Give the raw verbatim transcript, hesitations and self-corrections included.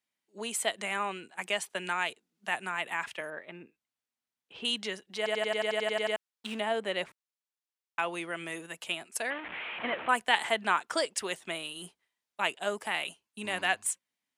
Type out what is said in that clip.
we sat down, I guess the night, that night after, and he just, you know, that if we remove the cancer, and it's like that had not clicked with me. Like, okay, you know, mm. that's,